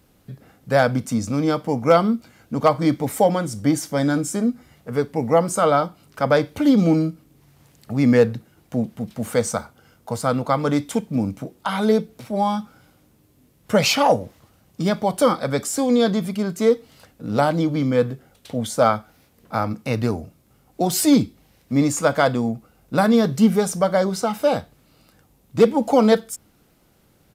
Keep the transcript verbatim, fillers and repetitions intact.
diabetes. Nous avons un programme, nous avons performance-based financing. Avec le programme ça là, nous avons plus de monde oui m'aide pour pour pour faire ça. Comme ça nous avons demandé tout le monde pour aller point pressure. Il est important avec si on a des difficultés, là ni oui m'aide pour ça um, aider. Aussi, ministre Lakadou, là ni a divers bagages où ça fait. Depuis qu'on connaître